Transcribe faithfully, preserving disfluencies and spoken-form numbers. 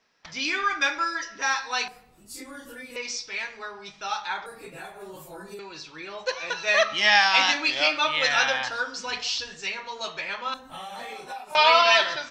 Do you remember that, like, two or three day span where we thought Abracadabralifornia was real, and then yeah, and then we yep, came up yeah. with other terms like Shazam-alabama? Uh, hey, that was oh,